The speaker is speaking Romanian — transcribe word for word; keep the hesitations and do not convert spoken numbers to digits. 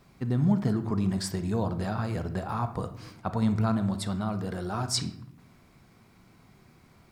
de multe lucruri din exterior, de aer, de apă, apoi în plan emoțional, de relații.